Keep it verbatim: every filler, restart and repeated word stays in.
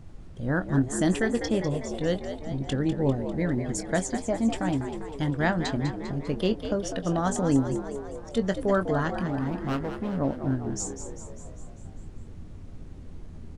There, on the center of the table, stood the dirty boy, rearing his crested head in triumph, and round him, like the gatepost of a mausoleum, stood the four black and white marble funeral urns.